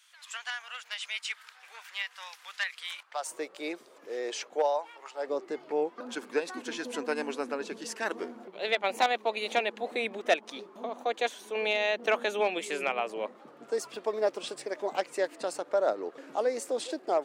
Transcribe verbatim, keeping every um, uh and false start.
Sprzątałem różne śmieci, głównie to butelki. Plastyki, yy, szkło różnego typu. Czy w Gdańsku w czasie sprzątania można znaleźć jakieś skarby? Wie pan, same pogniecione puchy i butelki. Cho- chociaż w sumie trochę złomu się znalazło. To jest, przypomina troszeczkę taką akcję jak w czasach P R L u, ale jest to szczytna